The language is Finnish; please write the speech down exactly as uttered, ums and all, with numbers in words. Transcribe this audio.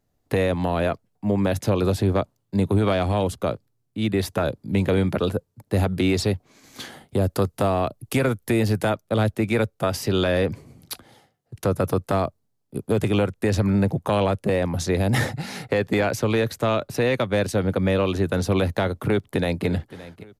teemaa ja mun mielestä se oli tosi hyvä, niin kuin hyvä ja hauska idistä, minkä ympärillä tehdä biisi. Ja tota, kirjoitettiin sitä, lähdettiin kirjoittaa silleen, tota, tota, jotenkin löydettiin semmoinen niin kuin kalateema siihen heti. Ja se oli ekstra, se eka versio, mikä meillä oli siitä, niin se oli ehkä aika kryptinenkin.